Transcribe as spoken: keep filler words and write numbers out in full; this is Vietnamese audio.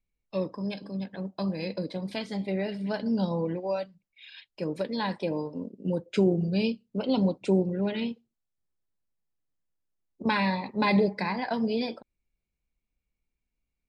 Ừ, công nhận công nhận ông ông ấy ở trong Fast and Furious vẫn ngầu luôn, kiểu vẫn là kiểu một chùm ấy, vẫn là một chùm luôn ấy. Mà mà được cái là ông ấy lại